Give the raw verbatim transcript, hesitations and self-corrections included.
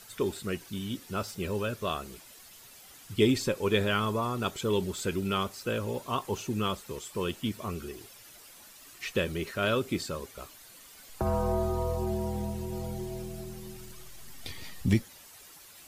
s tou smrtí na sněhové pláni. Děj se odehrává na přelomu sedmnáctého a osmnáctého století v Anglii. Čte Michael Kyselka. Vy,